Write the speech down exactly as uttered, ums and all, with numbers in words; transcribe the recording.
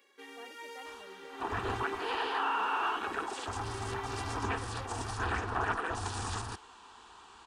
படிக்கத்தானே